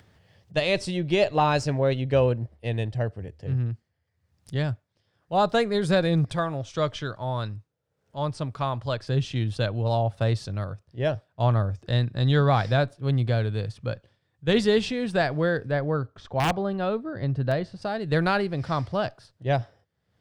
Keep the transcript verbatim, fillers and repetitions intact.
the answer you get lies in where you go and, and interpret it to. Mm-hmm. Yeah. Well, I think there's that internal structure on on some complex issues that we'll all face in Earth. Yeah. On Earth. And and you're right. That's when you go to this. But these issues that we're that we're squabbling over in today's society, they're not even complex. Yeah.